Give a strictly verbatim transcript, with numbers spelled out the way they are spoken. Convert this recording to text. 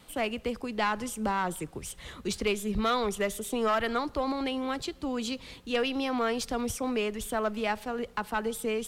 consegue ter cuidados básicos. Os três irmãos dessa senhora não tomam nenhuma atitude e eu e minha mãe estamos com medo se ela vier a falecer